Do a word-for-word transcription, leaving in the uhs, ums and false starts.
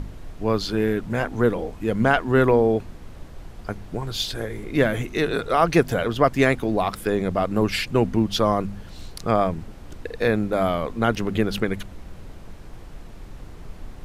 was it Matt Riddle? Yeah, Matt Riddle. I want to say, yeah, it, I'll get to that. It was about the ankle lock thing, about no sh no boots on, um, and uh, Nigel McGuinness made a